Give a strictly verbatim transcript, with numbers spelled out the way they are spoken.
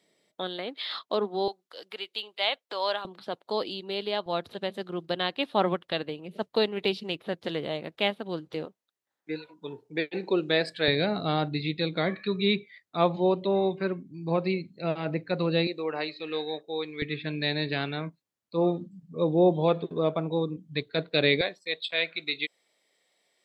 Online, और वो greeting type, तो और हम सबको ईमेल या व्हाट्सएप ऐसे ग्रुप बना के फॉरवर्ड कर देंगे, सबको इनविटेशन एक साथ चले जाएगा। कैसा बोलते हो? बिल्कुल बिल्कुल बेस्ट रहेगा डिजिटल कार्ड, क्योंकि अब वो तो फिर बहुत ही अ, दिक्कत हो जाएगी, दो ढाई सौ लोगों को इनविटेशन देने जाना, तो वो बहुत अपन को दिक्कत करेगा। इससे अच्छा है कि डिजिटल